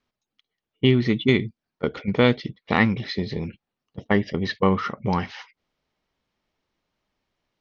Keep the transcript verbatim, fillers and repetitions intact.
He was a Jew, but converted to Anglicanism, the faith of his Welsh wife.